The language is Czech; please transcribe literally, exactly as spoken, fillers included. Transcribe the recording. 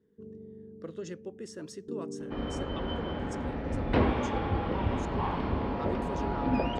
Protože popisem situace se automaticky zapojí červená a vytvořená